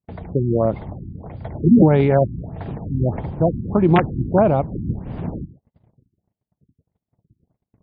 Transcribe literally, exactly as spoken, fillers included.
So uh, anyway, uh, that's pretty much the setup.